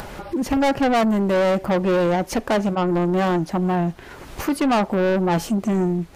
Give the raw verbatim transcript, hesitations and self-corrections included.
생각해봤는데 거기에 야채까지 막 넣으면 정말 푸짐하고 맛있는